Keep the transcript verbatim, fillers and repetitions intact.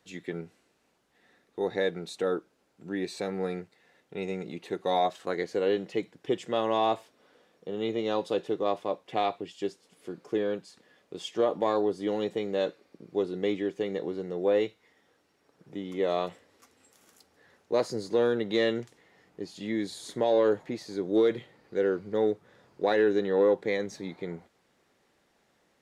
You can go ahead and start reassembling anything that you took off. Like I said, I didn't take the pitch mount off, and anything else I took off up top was just for clearance. The strut bar was the only thing that was a major thing that was in the way. The uh, lessons learned again is to use smaller pieces of wood that are no wider than your oil pan, so you can